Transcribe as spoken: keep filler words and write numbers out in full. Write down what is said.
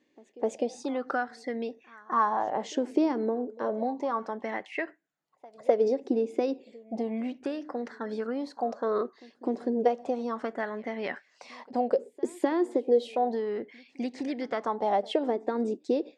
Parce que si le corps se met à, à chauffer, à, mon, à monter en température, ça veut dire qu'il essaye de lutter contre un virus, contre, un, contre une bactérie en fait à l'intérieur. Donc ça, cette notion de l'équilibre de ta température va t'indiquer